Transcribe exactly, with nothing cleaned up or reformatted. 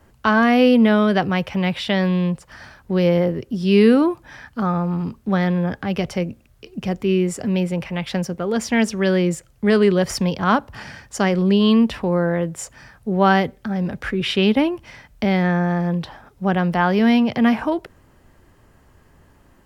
I know that my connections with you, um, when I get to get these amazing connections with the listeners, really, really lifts me up. So I lean towards what I'm appreciating and what I'm valuing. And I hope